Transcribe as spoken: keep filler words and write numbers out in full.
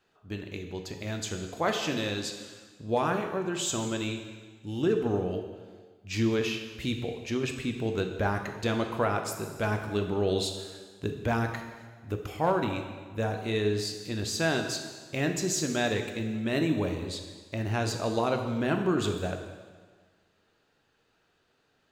been able to answer. And the question is, why are there so many liberal Jewish people? Jewish people that back Democrats, that back liberals, that back the party that is, in a sense, anti-Semitic in many ways and has a lot of members of that